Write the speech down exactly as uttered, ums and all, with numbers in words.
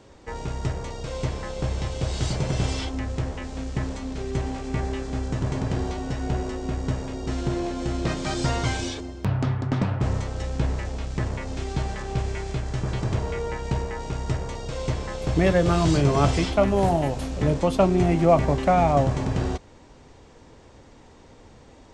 Mira, hermano mío, aquí estamos, la esposa mía y yo acostados